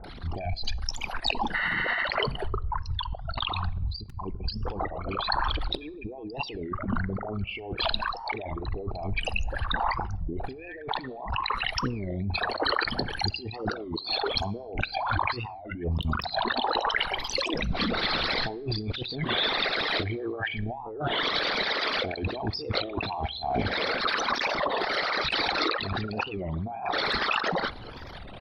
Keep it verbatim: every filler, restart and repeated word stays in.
best. I wasn't quite honest. Doing well yesterday, the one short regular workout. We're doing it a few more, and we'll see how it goes. I'm old. See how I feel. Oh, this is interesting. I hear rushing water. I don't see a whole top side. I'm going to put it on the map.